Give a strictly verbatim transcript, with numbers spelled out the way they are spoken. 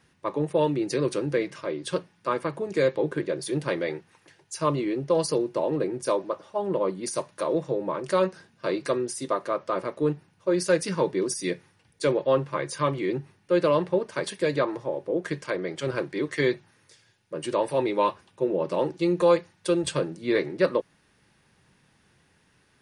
白宮方面正喺度準備提出大法官嘅補缺人選提名。參議院多數黨領袖麥康奈爾十九號晚間喺金斯伯格大法官去世之後表示，將會安排參議院對特朗普提出嘅任何補缺提名進行表決。民主黨方面話，共和黨應該遵循二零一六